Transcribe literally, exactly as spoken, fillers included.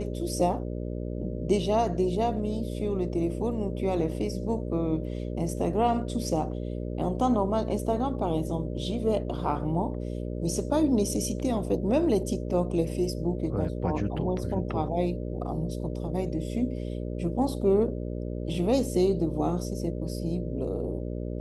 tout ça déjà, déjà mis sur le téléphone où tu as les Facebook, euh, Instagram, tout ça. Et en temps normal, Instagram par exemple, j'y vais rarement, mais c'est pas une nécessité en fait. Même les TikTok, les Facebook, et quand Ouais, pas du à tout, moins pas qu'on du tout. travaille, à moins qu'on travaille dessus, je pense que je vais essayer de voir si c'est possible. euh,